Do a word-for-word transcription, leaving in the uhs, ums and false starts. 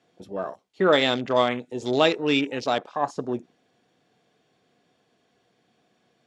as well. Here I am drawing as lightly as I possibly